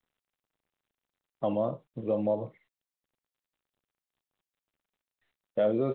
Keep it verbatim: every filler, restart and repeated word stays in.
ama uzamalı. Yani